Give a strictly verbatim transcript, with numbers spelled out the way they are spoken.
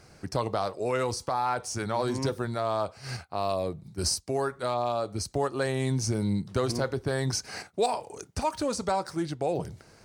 We talk about oil spots and all mm-hmm. these different uh, uh, the sport uh, the sport lanes and those mm-hmm. type of things. Well, talk to us about collegiate bowling.